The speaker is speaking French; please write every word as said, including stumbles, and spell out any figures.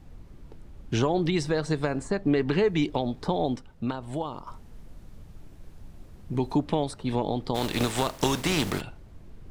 Jean dix, verset vingt-sept, mes brebis entendent ma voix. Beaucoup pensent qu'ils vont entendre une voix audible.